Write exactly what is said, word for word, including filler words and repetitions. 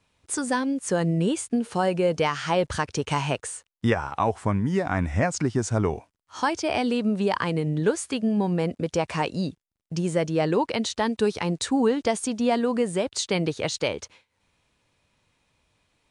zusammen zur nächsten Folge der Heilpraktiker-Hacks. Ja, auch von mir ein herzliches Hallo. Heute erleben wir einen lustigen Moment mit der K I. Dieser Dialog entstand durch ein Tool, das die Dialoge selbstständig erstellt.